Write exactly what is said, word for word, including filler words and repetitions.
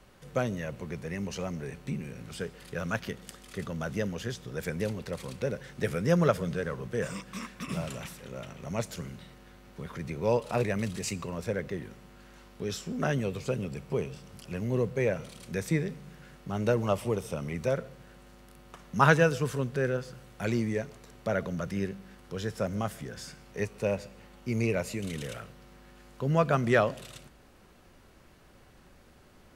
España porque teníamos alambre de espino, no sé, y además que, que combatíamos esto, defendíamos nuestra frontera, defendíamos la frontera europea. La, la, la, la Malmström pues criticó agriamente sin conocer aquello. Pues un año o dos años después, la Unión Europea decide mandar una fuerza militar más allá de sus fronteras a Libia para combatir pues estas mafias, esta inmigración ilegal. ¿Cómo ha cambiado